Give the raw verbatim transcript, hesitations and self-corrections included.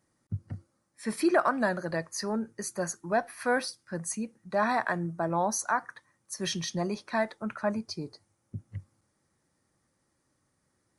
Für viele Online-Redaktionen ist das Web-First-Prinzip daher ein Balanceakt zwischen Schnelligkeit und Qualität.